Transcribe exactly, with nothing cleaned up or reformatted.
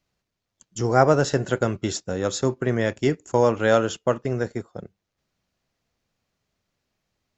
Jugava de centrecampista i el seu primer equip fou el Real Sporting de Gijón.